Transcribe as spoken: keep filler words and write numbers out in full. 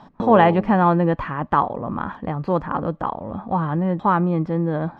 后来就看到那个塔倒了嘛，两座塔都倒了，哇，那个画面真的